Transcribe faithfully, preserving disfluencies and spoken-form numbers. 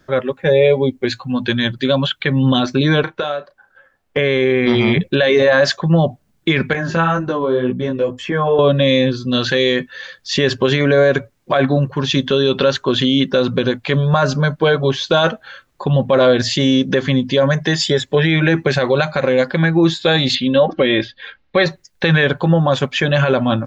pagar lo que debo y pues como tener, digamos que más libertad. Eh, Ujú. La idea es como ir pensando, ver, viendo opciones, no sé si es posible ver algún cursito de otras cositas, ver qué más me puede gustar, como para ver si definitivamente si es posible, pues hago la carrera que me gusta y si no, pues, pues tener como más opciones a la mano.